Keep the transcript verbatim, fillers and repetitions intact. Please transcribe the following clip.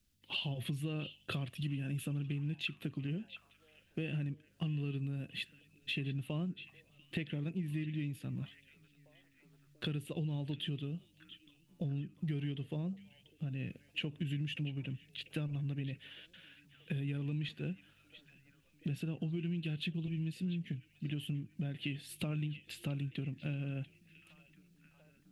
hafıza kartı gibi, yani insanların beynine çip takılıyor ve hani anılarını, işte şeylerini falan tekrardan izleyebiliyor insanlar. Karısı onu aldatıyordu, onu görüyordu falan. Hani çok üzülmüştüm o bölüm. Ciddi anlamda beni e, yaralamıştı. Mesela o bölümün gerçek olabilmesi mümkün. Biliyorsun belki Starlink, Starlink diyorum. E,